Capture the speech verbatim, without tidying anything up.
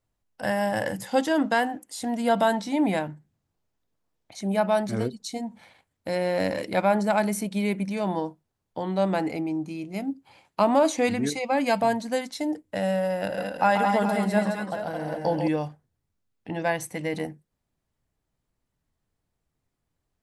Ee, hocam ben şimdi yabancıyım ya. Şimdi yabancılar Evet. için e, yabancılar ALES'e girebiliyor mu? Ondan ben emin değilim. Ama şöyle bir Gir. şey var. Yabancılar için e, ayrı kontenjan e, oluyor üniversitelerin.